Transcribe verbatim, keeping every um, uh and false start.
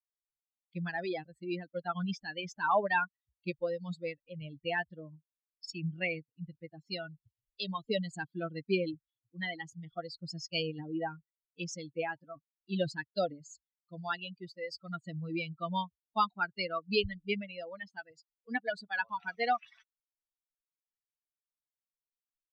Qué maravilla recibir al protagonista de esta obra que podemos ver en el teatro, sin red, interpretación, emociones a flor de piel. Una de las mejores cosas que hay en la vida es el teatro y los actores, como alguien que ustedes conocen muy bien, como Juanjo Artero. Bien, bienvenido, buenas tardes. Un aplauso para Juanjo Artero.